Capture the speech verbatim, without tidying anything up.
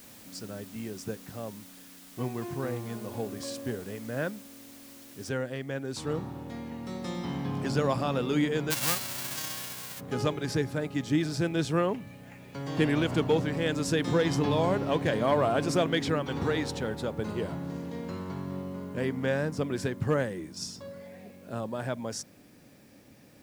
and ideas that come when we're praying in the Holy Spirit. Amen? Is there an amen in this room? Is there a hallelujah in this room? Can somebody say thank you, Jesus, in this room? Can you lift up both your hands and say praise the Lord? Okay, all right. I just got to make sure I'm in praise church up in here. Amen. Somebody say praise. Um, I have my...